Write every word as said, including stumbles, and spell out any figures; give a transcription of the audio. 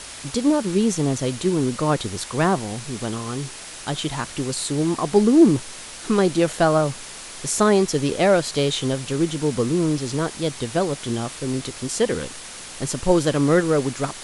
"Did not reason as I do in regard to this gravel," he went on, "I should have to assume a balloon. My dear fellow, the science of the aerostation of dirigible balloons is not yet developed enough for me to consider it, and suppose that a murderer would drop